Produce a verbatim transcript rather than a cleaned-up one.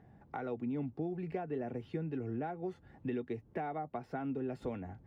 a la opinión pública de la región de los lagos de lo que estaba pasando en la zona.